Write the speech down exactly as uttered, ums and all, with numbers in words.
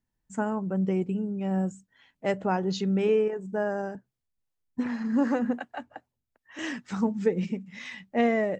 São bandeirinhas, eh, toalhas de mesa. Vamos ver. Eh,